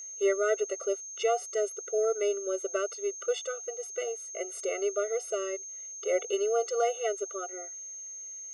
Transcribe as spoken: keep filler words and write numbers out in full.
He arrived at the cliff just as the poor maiden was about to be pushed off into space, and standing by her side, dared anyone to lay hands upon her.